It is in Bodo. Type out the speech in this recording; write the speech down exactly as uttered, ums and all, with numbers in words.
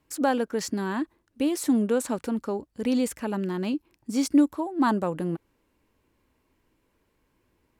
बालकृष्णआ बे सुंद' सावथुनखौ रिलिज खालामनानै जिष्णुखौ मान बाउदोंमोन।